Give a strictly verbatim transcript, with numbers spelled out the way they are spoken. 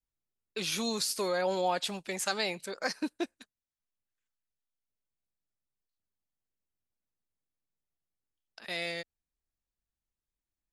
Justo, é um ótimo pensamento.